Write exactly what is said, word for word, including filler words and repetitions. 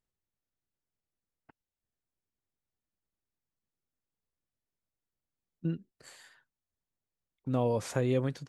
Hum, Nossa, aí é muito